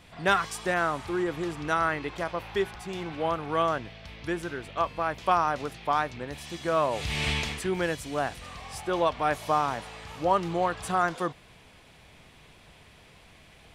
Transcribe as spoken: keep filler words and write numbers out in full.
knocks down three of his nine to cap a fifteen one run. Visitors up by five with five minutes to go. Two minutes left, still up by five. One more time for